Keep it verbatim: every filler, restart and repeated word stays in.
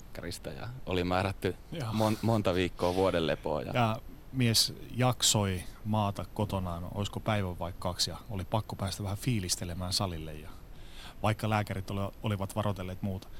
ja oli määrätty mon, monta viikkoa vuoden lepoa. Ja... ja mies jaksoi maata kotonaan, olisiko päivän vai kaksi, ja oli pakko päästä vähän fiilistelemään salille, ja vaikka lääkärit olivat varoitelleet muuta.